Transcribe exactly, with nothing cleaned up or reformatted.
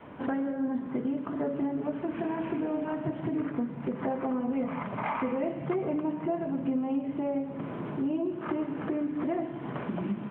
Falla un asterisco al final del personaje y luego más asterisco, que está como arriba. Pero este es más claro porque me dice int tres.